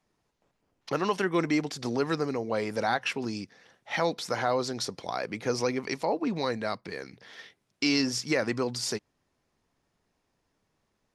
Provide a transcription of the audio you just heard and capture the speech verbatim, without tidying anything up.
I don't know if they're going to be able to deliver them in a way that actually helps the housing supply. Because like if, if all we wind up in is, yeah, they build, say,